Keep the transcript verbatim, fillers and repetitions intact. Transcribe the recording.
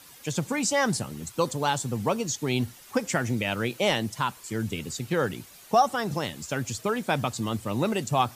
Just a free Samsung that's built to last with a rugged screen, quick charging battery, and top-tier data security. Qualifying plans start at just thirty-five bucks a month for unlimited talk,